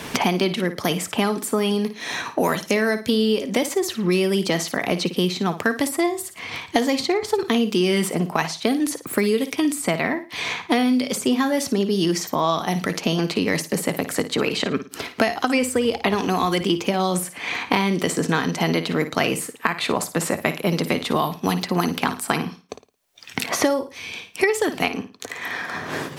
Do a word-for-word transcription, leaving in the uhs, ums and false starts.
intended to replace counseling or therapy. This is really just for educational purposes, as I share some ideas and questions for you to consider and see how this may be useful and pertain to your specific situation. But obviously, I don't know all the details, and this is not intended to replace actual specific individual one-to-one counseling. So here's the thing.